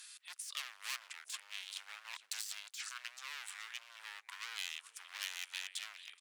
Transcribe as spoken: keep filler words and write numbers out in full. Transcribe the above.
It's a wonder to me you are not dizzy turning over in your grave the way they do you.